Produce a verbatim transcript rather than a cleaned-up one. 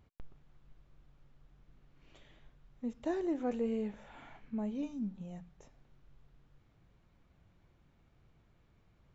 виталий валеев моей нет